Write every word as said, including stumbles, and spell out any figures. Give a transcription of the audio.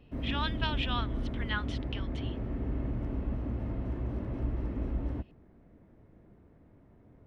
Jean Valjean was pronounced guilty.